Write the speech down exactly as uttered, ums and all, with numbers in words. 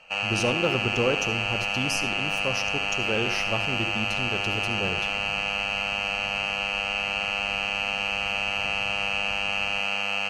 Besondere Bedeutung hat dies in infrastrukturell schwachen Gebieten der Dritten Welt.